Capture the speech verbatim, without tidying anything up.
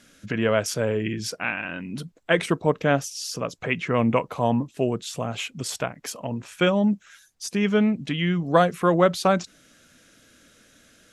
video essays and extra podcasts. So that's patreon.com forward slash the stacks on film. Stephen, do you write for a website?